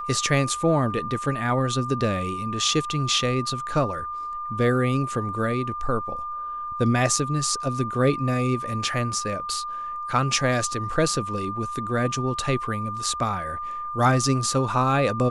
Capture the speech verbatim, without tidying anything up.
is transformed at different hours of the day into shifting shades of color, varying from gray to purple. The massiveness of the great nave and transepts contrast impressively with the gradual tapering of the spire, rising so high above